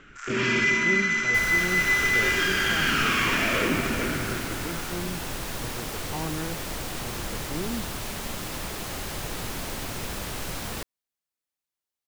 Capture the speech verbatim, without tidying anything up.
It will begin by seeing that there are three classes of wisdom, this is the polymer, this is the plume.